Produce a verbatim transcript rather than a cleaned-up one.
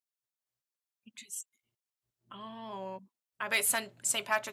Interesting. Oh, I bet Saint Saint Patrick's